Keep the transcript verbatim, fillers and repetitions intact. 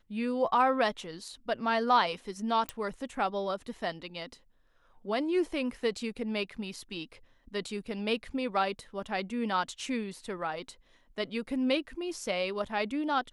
You are wretches, but my life is not worth the trouble of defending it. When you think that you can make me speak, that you can make me write what I do not choose to write, that you can make me say what I do not